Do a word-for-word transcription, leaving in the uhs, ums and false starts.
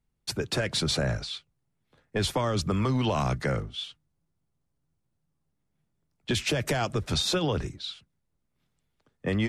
that Texas has as far as the moolah goes. Just check out the facilities. And you